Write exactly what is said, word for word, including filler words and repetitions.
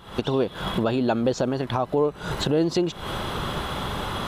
हुए। वहीं लंबे समय से ठाकुर सुरेंद्र सिंह